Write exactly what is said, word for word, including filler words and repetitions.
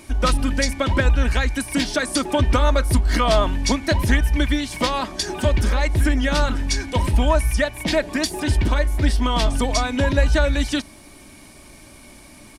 Dass du denkst, beim Battle reicht es, den Scheiße von damals zu kramen. Und erzählst mir, wie ich war, vor dreizehn Jahren. Doch wo ist jetzt der Diss? Ich peil's nicht mal. So eine lächerliche